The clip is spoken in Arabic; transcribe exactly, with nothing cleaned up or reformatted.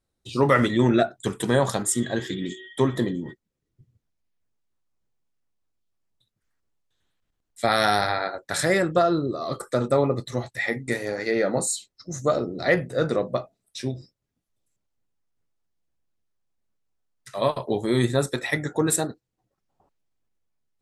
مش ربع مليون، لا، تلتمية وخمسين الف جنيه، تلت مليون. فتخيل بقى اكتر دولة بتروح تحج هي هي مصر. شوف بقى، عد اضرب بقى شوف. اه، وفي ناس بتحج كل سنة.